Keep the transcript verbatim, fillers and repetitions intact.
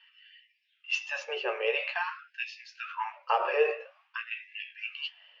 Ist das nicht Amerika, das uns davon abhält, eine unabhängige